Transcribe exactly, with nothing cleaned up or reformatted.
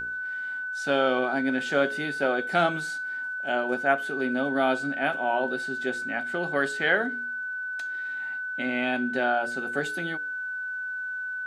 So I'm going to show it to you. So it comes uh, with absolutely no rosin at all. This is just natural horsehair. And uh, so the first thing you